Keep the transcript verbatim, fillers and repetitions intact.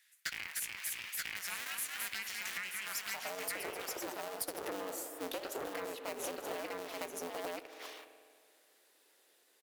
Geht das noch gar nicht bei